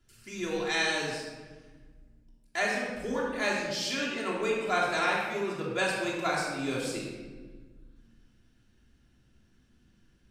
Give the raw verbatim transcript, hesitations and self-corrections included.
feel as as important as it should in a weight class that I feel is the best weight class in the U F C.